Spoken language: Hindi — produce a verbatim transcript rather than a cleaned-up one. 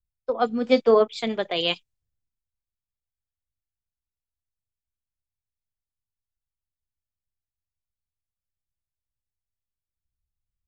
तो अब मुझे दो ऑप्शन बताइए।